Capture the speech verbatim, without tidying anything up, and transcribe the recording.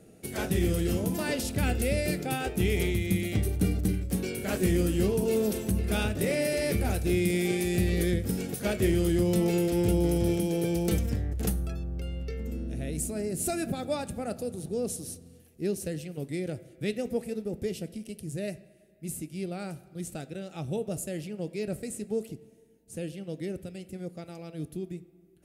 Cadê o ioiô? Mas cadê, cadê? Cadê o ioiô? Cadê, cadê? Cadê o ioiô? É isso aí. Samba e pagode para todos os gostos. Eu, Serginho Nogueira. Vender um pouquinho do meu peixe aqui. Quem quiser me seguir lá no Instagram, arroba Serginho Nogueira. Facebook, Serginho Nogueira. Também tem meu canal lá no YouTube.